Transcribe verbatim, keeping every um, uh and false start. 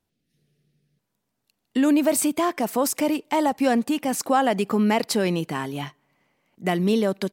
L'Università Ca' Foscari è la più antica scuola di commercio in Italia. Dal milleottocento